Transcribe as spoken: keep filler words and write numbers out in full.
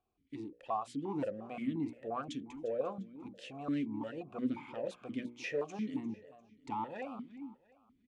Is it possible that a man is born to toil, accumulate money, build a house, beget children, and die?